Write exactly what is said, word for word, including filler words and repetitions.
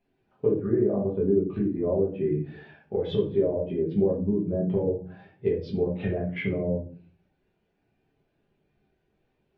Well, it's really almost a new ecclesiology or sociology. It's more movemental, it's more connectional.